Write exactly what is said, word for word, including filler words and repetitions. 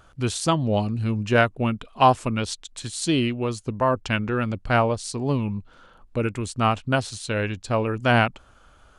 The someone whom Jack went oftenest to see was the bartender in the Palace Saloon, but it was not necessary to tell her that.